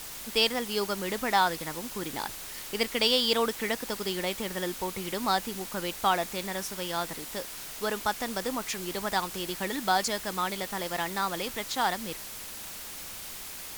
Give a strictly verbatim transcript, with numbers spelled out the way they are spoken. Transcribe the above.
தேர்தல் வியூகம் ஈடுபடாது எனவும் கூறினார். இதற்கிடையே ஈரோடு கிழக்கு தொகுதி இடைத்தேர்தலில் போட்டியிடும் அதிமுக வேட்பாளர் தென்னரசுவை ஆதரித்து வரும் பத்தொன்பது மற்றும் இருபதாம் தேதிகளில் பாஜக மாநில தலைவர் அண்ணாமலை பிரச்சாரம் மேற்கொண்டார்.